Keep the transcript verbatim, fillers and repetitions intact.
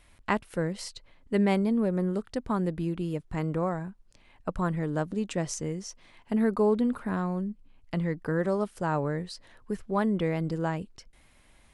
At first, the men and women looked upon the beauty of Pandora, upon her lovely dresses, and her golden crown, and her girdle of flowers, with wonder and delight.